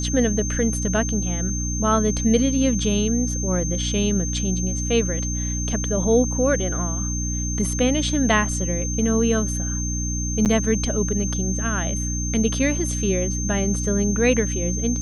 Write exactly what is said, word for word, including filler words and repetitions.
attachment of the prince to Buckingham, while the timidity of James, or the shame of changing his favorite, kept the whole court in awe, the Spanish ambassador, Inoiosa, endeavored to open the king's eyes, and to cure his fears by instilling greater fears into